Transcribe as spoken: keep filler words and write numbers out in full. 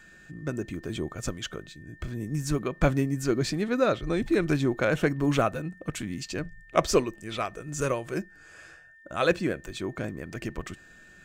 Będę pił te ziółka, co mi szkodzi. Pewnie nic złego, pewnie nic złego się nie wydarzy. No i piłem te ziółka, efekt był żaden, oczywiście. Absolutnie żaden, zerowy. Ale piłem te ziółka i miałem takie poczucie.